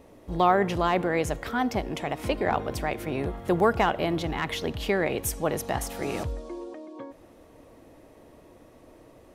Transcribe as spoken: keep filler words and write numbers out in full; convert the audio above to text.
large libraries of content and try to figure out what's right for you. The workout engine actually curates what is best for you.